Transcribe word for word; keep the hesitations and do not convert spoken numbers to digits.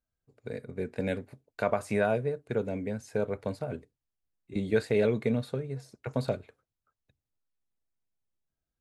de, de tener capacidades, pero también ser responsable. Y yo si hay algo que no soy es responsable.